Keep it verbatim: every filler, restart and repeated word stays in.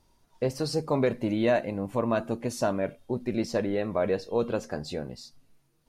Esto se convertiría en un formato que Summer utilizaría en varias otras canciones.